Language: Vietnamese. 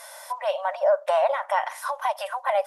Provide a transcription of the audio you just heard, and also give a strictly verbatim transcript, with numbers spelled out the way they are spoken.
Không để mà đi ở ké là cả, không phải chỉ không phải là